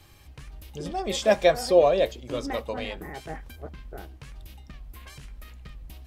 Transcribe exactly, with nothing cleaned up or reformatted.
Ez nem is nekem szól, miért igazgatom én?